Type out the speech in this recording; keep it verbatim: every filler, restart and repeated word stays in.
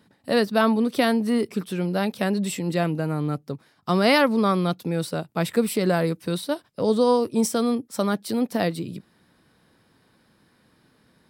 Evet, ben bunu kendi kültürümden, kendi düşüncemden anlattım. Ama eğer bunu anlatmıyorsa, başka bir şeyler yapıyorsa o da o insanın, sanatçının tercihi gibi.